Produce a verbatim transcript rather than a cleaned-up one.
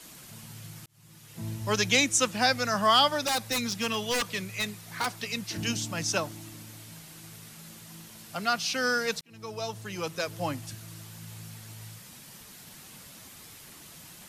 or the gates of heaven, or however that thing's going to look, and, and have to introduce myself. I'm not sure it's going to go well for you at that point.